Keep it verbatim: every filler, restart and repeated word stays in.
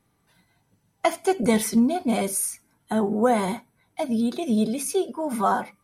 At taddart nnan-as: Awah, ad yili d yelli-s i yubar.